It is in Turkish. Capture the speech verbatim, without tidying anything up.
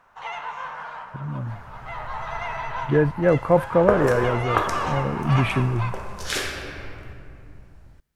Tamam. Gel, ya Kafka var ya yazar. Düşündüm.